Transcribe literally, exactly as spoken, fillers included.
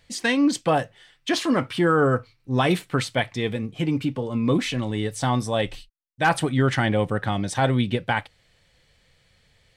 things, but just from a pure life perspective and hitting people emotionally, it sounds like that's what you're trying to overcome, is how do we get back